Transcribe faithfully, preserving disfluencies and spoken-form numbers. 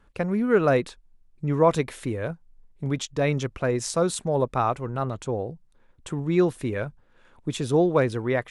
Can we relate neurotic fear, in which danger plays so small a part or none at all, to real fear, which is always a reaction